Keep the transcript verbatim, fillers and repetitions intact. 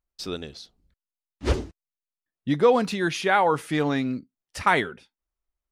to the news. You go into your shower feeling tired.